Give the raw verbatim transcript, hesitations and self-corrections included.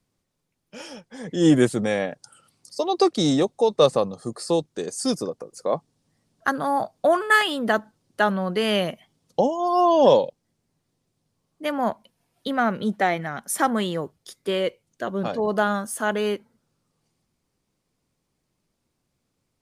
いいですね。その時、横田さんの服装ってスーツだったんですか？あの、オンラインだったのでああ。でも、今みたいな寒いを着て、多分はい。登壇され